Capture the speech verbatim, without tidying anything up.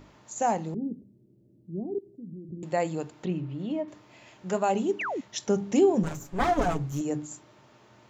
Салют, Ярик тебе передает привет, говорит, что ты у нас молодец.